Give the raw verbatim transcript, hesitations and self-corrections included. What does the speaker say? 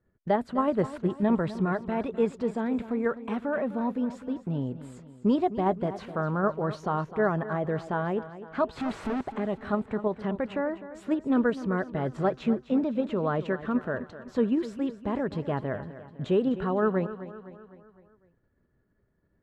That's why the Sleep Number Smart Bed is designed for your ever-evolving sleep needs. Need a bed that's firmer or softer on either side? Helps you sleep at a comfortable temperature? Sleep Number Smart Beds let you individualize your comfort, so you sleep better together. J D Power Ring...